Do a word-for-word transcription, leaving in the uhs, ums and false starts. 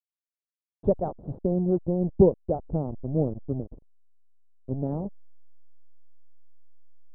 Check out sustain your game book dot com for more information. And now,